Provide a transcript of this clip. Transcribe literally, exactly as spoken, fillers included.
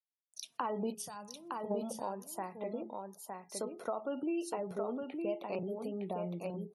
I'll be traveling I'll home be on traveling Saturday. home on So Saturday. probably So I won't probably get I won't anything get done then. any